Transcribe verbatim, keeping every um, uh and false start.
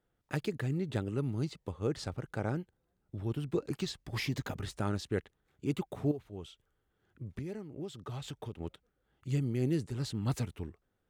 اکہ گنہ جنگلہٕ مٔنٛزۍ پہٲڑۍ سفر کران ووتس بہٕ أکس پوشیدہ قبرستانس پیٹھ ییٚتہ خوف اوس۔ بیرن اوس گاسہٕ کھوٚتمت ییٚمۍ میٲنس دلس مژر تُل۔